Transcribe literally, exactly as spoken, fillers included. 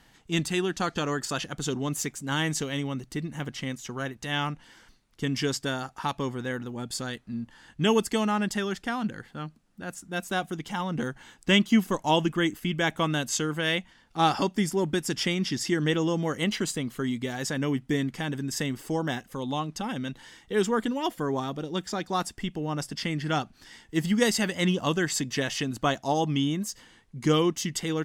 in taylortalk.org slash episode one sixty-nine, so anyone that didn't have a chance to write it down can just uh, hop over there to the website and know what's going on in Taylor's calendar. So that's that's that for the calendar. Thank you for all the great feedback on that survey. Uh, hope these little bits of changes here made it a little more interesting for you guys. I know we've been kind of in the same format for a long time, and it was working well for a while, but it looks like lots of people want us to change it up. If you guys have any other suggestions, by all means, go to taylor